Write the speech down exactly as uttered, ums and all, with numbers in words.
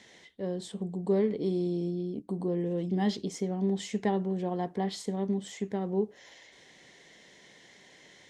heu, sur Google et Google, heu, Images et c'est vraiment super beau. Genre la plage, c'est vraiment super beau.